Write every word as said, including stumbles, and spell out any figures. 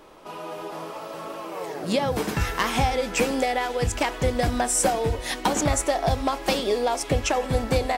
Yo, I had a dream that I was captain of my soul. I was master of my fate, lost control, and then I